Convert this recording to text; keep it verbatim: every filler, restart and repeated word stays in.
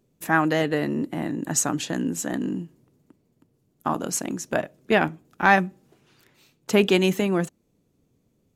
founded and, and assumptions and all those things. But yeah, I take anything worth